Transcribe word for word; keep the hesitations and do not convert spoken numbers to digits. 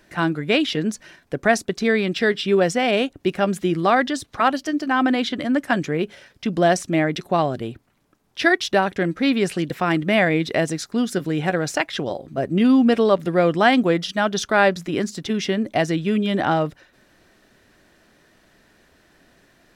congregations, the Presbyterian Church U S A becomes the largest Protestant denomination in the country to bless marriage equality. Church doctrine previously defined marriage as exclusively heterosexual, but new middle-of-the-road language now describes the institution as a union of